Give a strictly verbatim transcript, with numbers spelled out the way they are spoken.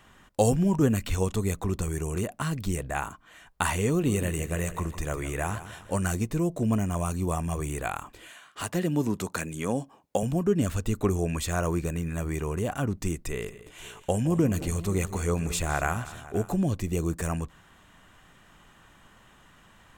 O mũndũ ena kĩhoto gĩa kũruta wĩra ũrĩa angĩenda, aheo rĩera rĩega rĩa kũrutĩra wĩra, ona agĩtĩrwo kumana na wagi wa mawĩra. Hatarĩ mũthutũkanio, o mũndũ nĩ abatie kũrĩhwo mũcara ũiganaine na wĩra ũrĩa arutĩte. O mũndũ ena kĩhoto gĩa kũheo mũcara ũkũmũhotithia gũikara